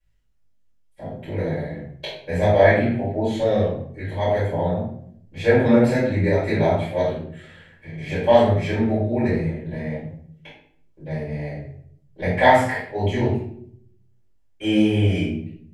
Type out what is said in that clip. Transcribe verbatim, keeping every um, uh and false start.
Enfin, tous les, les appareils qu'ils proposent sont ultra performants. J'aime quand même cette liberté-là, tu vois. De, j'ai- par exemple, j'aime beaucoup les, les, les, les casques audio. Et